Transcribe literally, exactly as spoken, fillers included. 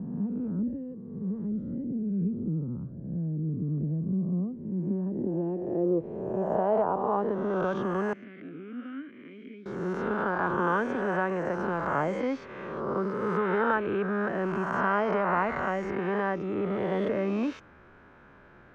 Sie hat gesagt, also die Zahl der Abgeordneten im Deutschen Bundestag fünfhundertachtundneunzig, wir sagen jetzt sechshundertdreißig. Und so will man eben ähm, die Zahl der Wahlkreisgewinner, die eben eventuell nicht